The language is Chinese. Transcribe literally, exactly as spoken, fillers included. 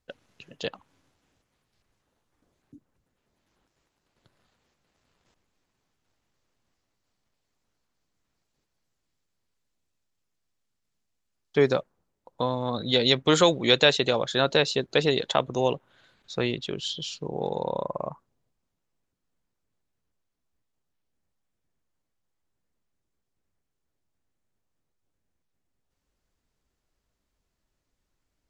就是这样。对的，嗯，也也不是说五月代谢掉吧，实际上代谢代谢也差不多了，所以就是说，